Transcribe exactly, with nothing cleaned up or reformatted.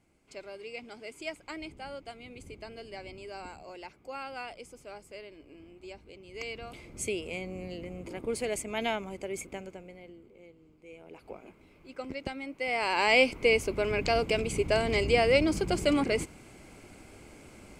Rodríguez, nos decías, han estado también visitando el de Avenida Olascuaga, ¿eso se va a hacer en días venideros? Sí, en el transcurso de la semana vamos a estar visitando también el, el de Olascuaga. Y concretamente a este supermercado que han visitado en el día de hoy, nosotros hemos recibido